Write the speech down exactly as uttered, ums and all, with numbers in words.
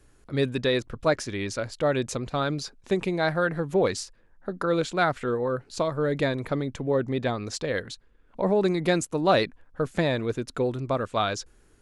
Amid the day's perplexities, I started sometimes thinking I heard her voice, her girlish laughter, or saw her again coming toward me down the stairs, or holding against the light her fan with its golden butterflies.